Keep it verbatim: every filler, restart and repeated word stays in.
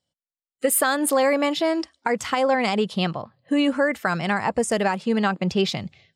The sons Larry mentioned are Tyler and Eddie Campbell, who you heard from in our episode about human augmentation,